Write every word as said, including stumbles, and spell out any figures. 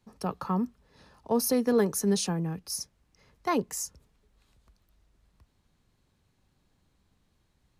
dot com or see the links in the show notes. Thanks.